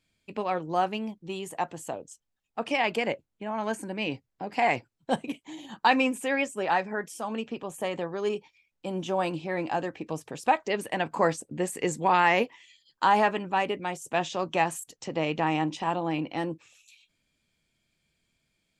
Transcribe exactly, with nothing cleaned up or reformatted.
People are loving these episodes. Okay, I get it. You don't want to listen to me. Okay. I mean, seriously, I've heard so many people say they're really enjoying hearing other people's perspectives. And of course, this is why I have invited my special guest today, Diane Chatelain. And